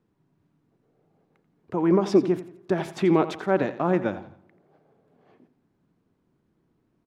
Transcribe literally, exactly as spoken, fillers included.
But we mustn't give death too much credit either.